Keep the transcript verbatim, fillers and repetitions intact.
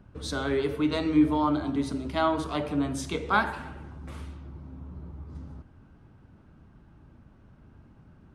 So if we then move on and do something else, I can then skip back.